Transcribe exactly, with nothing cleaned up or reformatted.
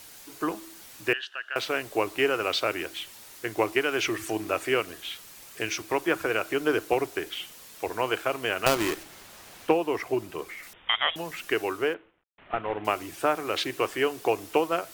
ejemplo de esta casa en cualquiera de las áreas, en cualquiera de sus fundaciones, en su propia federación de deportes, por no dejarme a nadie, todos juntos. Tenemos que volver a normalizar la situación con toda